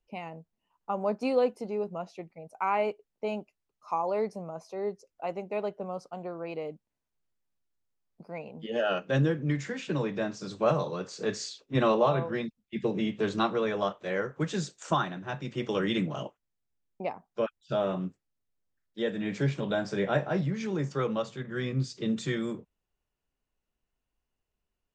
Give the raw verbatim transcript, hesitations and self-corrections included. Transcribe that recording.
can. Um, what do you like to do with mustard greens? I think collards and mustards, I think they're like the most underrated green. Yeah, and they're nutritionally dense as well. It's, it's you know, a lot oh. of greens people eat, there's not really a lot there, which is fine. I'm happy people are eating well. Yeah. But, um, yeah, the nutritional density, I, I usually throw mustard greens into